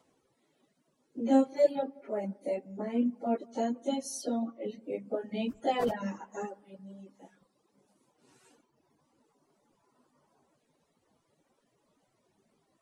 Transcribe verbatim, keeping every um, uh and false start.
Dos de los puentes más importantes son el que conecta la Av.